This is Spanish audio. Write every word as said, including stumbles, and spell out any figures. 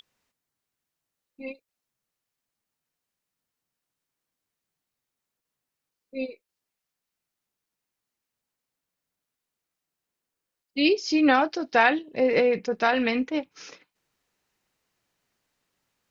Sí, sí, sí, sí, no, total, eh, eh, totalmente.